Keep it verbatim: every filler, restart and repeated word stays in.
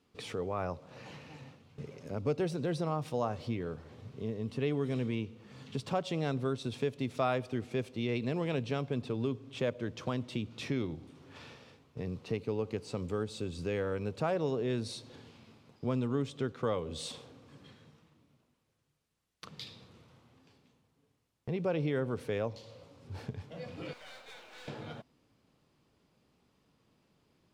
for a while. Uh, but there's, there's an awful lot here. And today we're going to be just touching on verses fifty-five through fifty-eight, and then we're going to jump into Luke chapter twenty-two and take a look at some verses there. And the title is When the Rooster Crows. Anybody here ever fail?